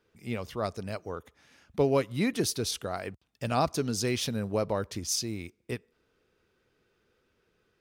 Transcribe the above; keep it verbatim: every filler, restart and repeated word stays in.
you know, throughout the network. But what you just described, an optimization in WebRTC, it